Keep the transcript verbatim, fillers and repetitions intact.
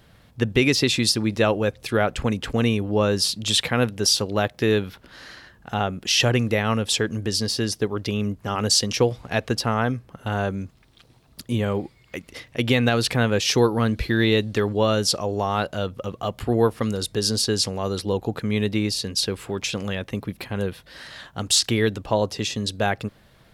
The biggest issues that we dealt with throughout twenty twenty was just kind of the selective um, shutting down of certain businesses that were deemed non-essential at the time. Um, you know, again, that was kind of a short run period. There was a lot of, of uproar from those businesses and a lot of those local communities. And so fortunately, I think we've kind of um, scared the politicians back.